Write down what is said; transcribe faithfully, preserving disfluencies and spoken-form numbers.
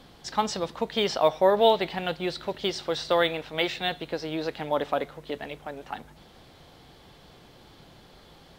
This concept of cookies are horrible. They cannot use cookies for storing information in it because the user can modify the cookie at any point in time.